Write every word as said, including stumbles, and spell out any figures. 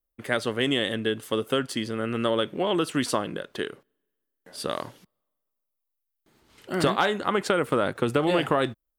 Castlevania ended for the third season, and then they were like, well, let's re-sign that too. So, All so right. I, I'm excited for that, because Devil yeah. May Cry